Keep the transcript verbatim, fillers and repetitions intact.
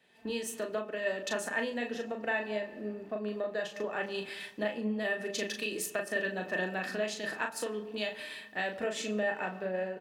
Nie jest to dobry czas ani na grzybobranie pomimo deszczu, ani na inne wycieczki i spacery na terenach leśnych. Absolutnie prosimy, aby